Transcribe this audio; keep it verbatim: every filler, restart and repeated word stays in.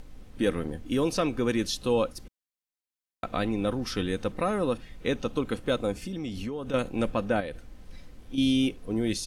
первыми. И он сам говорит, что они нарушили это правило. Это только в пятом фильме Йода нападает. И у него есть